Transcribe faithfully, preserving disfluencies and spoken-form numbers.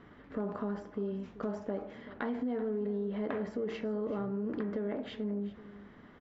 from cosplay, cause like I've never really had a social um interaction